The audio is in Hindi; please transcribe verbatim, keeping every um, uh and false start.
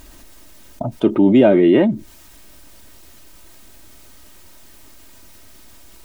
अब तो टू भी आ गई है।